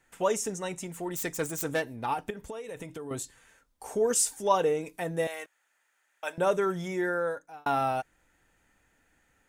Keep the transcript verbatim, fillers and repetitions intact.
Twice since nineteen forty-six has this event not been played. I think there was course flooding, and then another year, uh,